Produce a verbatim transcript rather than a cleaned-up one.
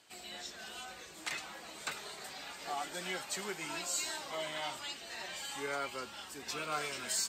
Uh, then you have two of these. Oh yeah. You have a, a Jedi and a